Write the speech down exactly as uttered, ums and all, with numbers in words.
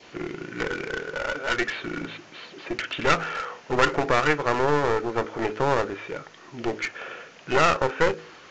euh, avec ce, cet outil-là, on va le comparer vraiment euh, dans un premier temps à un V C A. Donc là, en fait,